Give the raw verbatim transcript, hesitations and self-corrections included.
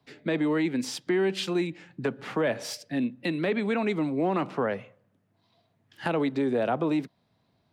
Maybe we're even spiritually depressed, and, and maybe we don't even want to pray. How do we do that? I believe